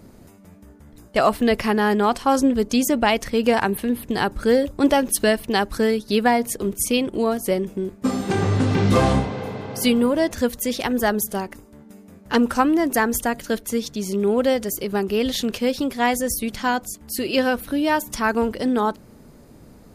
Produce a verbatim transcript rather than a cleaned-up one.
Der offene Kanal Nordhausen wird diese Beiträge am fünften April und am zwölften April jeweils um zehn Uhr senden. Synode trifft sich am Samstag. Am kommenden Samstag trifft sich die Synode des Evangelischen Kirchenkreises Südharz zu ihrer Frühjahrstagung in Nord.